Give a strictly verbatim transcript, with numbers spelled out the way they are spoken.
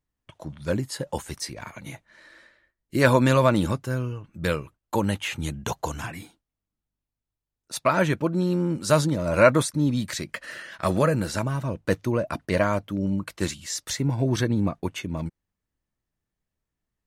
velice oficiálně. Jeho milovaný hotel byl konečně dokonalý. Z pláže pod ním zazněl radostný výkřik a Warren zamával Petule a pirátům, kteří s přimhouřenýma očima